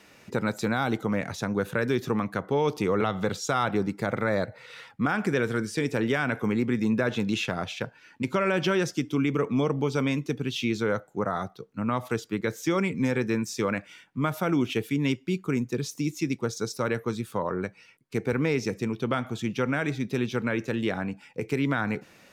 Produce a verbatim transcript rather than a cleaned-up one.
internazionali come A sangue freddo di Truman Capote o L'avversario di Carrère, ma anche della tradizione italiana come i libri di indagine di Sciascia, Nicola La Gioia ha scritto un libro morbosamente preciso e accurato. Non offre spiegazioni né redenzione, ma fa luce fin nei piccoli interstizi di questa storia così folle, che per mesi ha tenuto banco sui giornali e sui telegiornali italiani e che rimane